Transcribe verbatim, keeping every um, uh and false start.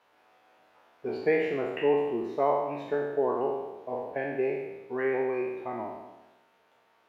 The station is close to the southeastern portal of Penge Railway Tunnel.